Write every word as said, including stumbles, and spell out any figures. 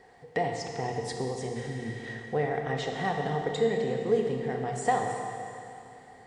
best private schools in where I shall have an opportunity of leaving her myself.